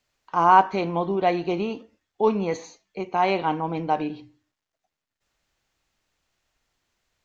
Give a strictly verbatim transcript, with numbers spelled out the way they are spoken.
Ahateen modura igeri, oinez eta hegan omen dabil.